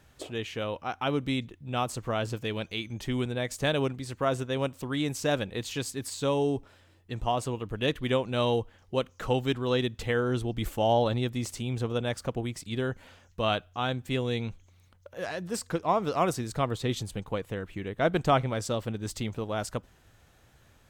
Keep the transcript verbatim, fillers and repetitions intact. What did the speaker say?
today's show. I, I would be not surprised if they went eight and two in the next ten. I wouldn't be surprised if they went three and seven. It's just it's so impossible to predict. We don't know what COVID related terrors will befall any of these teams over the next couple weeks either. But I'm feeling uh, this. Honestly, this conversation's been quite therapeutic. I've been talking myself into this team for the last couple.